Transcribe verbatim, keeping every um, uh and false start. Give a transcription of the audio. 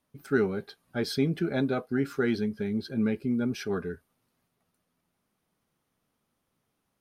Through it, I seem to end up rephrasing things and making them shorter.